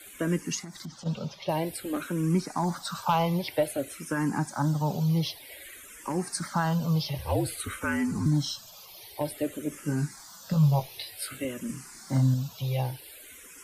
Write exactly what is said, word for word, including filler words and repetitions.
damit beschäftigt sind, uns klein zu machen, nicht aufzufallen, nicht besser zu sein als andere, um nicht aufzufallen, um nicht herauszufallen, um nicht aus der Gruppe gemobbt zu werden, wenn wir